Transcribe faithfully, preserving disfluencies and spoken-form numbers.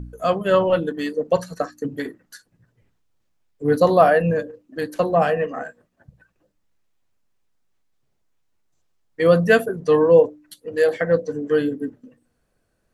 أبويا هو اللي بيظبطها تحت البيت، وبيطلع عيني بيطلع عيني معاه. بيوديها في الضرورات اللي هي الحاجة الضرورية جدا.